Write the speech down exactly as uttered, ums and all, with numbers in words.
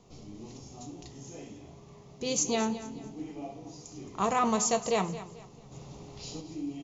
песня арам асятрян.